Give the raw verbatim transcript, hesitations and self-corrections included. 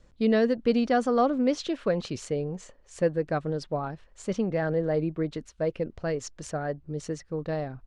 "You know that Biddy does a lot of mischief when she sings," said the governor's wife, sitting down in Lady Bridget's vacant place beside Missus Gildea.